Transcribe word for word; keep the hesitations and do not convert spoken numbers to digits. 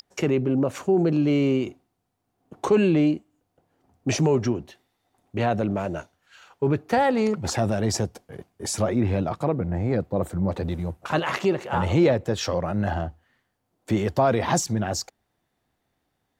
بالمفهوم اللي كلي مش موجود بهذا المعنى، وبالتالي بس هذا ليست إسرائيل هي الأقرب، أن هي الطرف المعتدي اليوم. خل أحكي لك آه. يعني هي تشعر أنها في إطار حسم عسكري